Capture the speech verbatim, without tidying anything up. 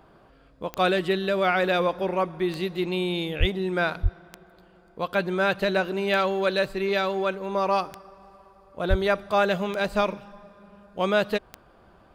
وقال جل وعلا: وقل رب زدني علما. وقد مات الأغنياء والأثرياء والأمراء ولم يبقى لهم أثر، ومات